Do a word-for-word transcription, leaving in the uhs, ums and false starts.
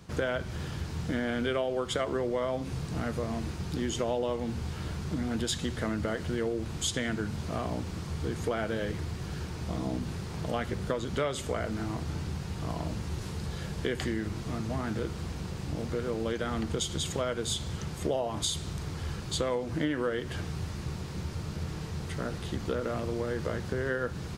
that, and it all works out real well. I've um, used all of them, and I just keep coming back to the old standard, uh, the flat A. Um, I like it because it does flatten out. Um, if you unwind it a little bit, it'll lay down just as flat as floss. So, at any rate, try to keep that out of the way back there.